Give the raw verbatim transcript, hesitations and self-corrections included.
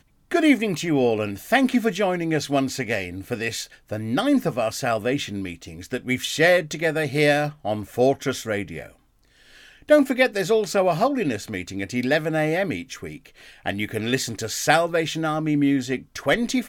Good evening to you all, and thank you for joining us once again for this, the ninth of our Salvation meetings that we've shared together here on Fortress Radio. Don't forget there's also a Holiness meeting at eleven a m each week, and you can listen to Salvation Army music twenty-four